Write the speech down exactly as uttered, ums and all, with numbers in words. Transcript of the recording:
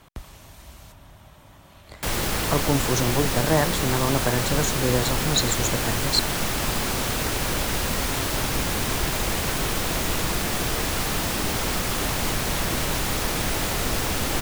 El confús embull d'arrels donava una aparença de solidesa als massissos de talles.